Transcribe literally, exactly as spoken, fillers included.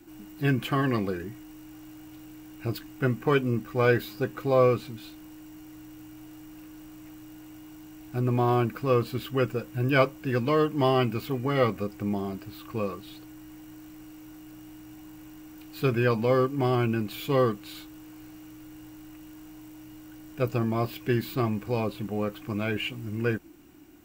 internally has been put in place that closes, and the mind closes with it, and yet the alert mind is aware that the mind is closed. So the alert mind inserts that there must be some plausible explanation and leaves.